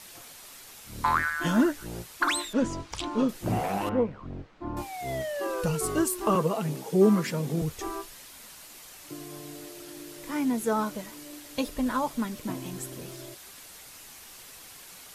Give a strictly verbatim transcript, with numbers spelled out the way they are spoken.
Hä? Was? Das ist aber ein komischer Hut. Keine Sorge, ich bin auch manchmal ängstlich.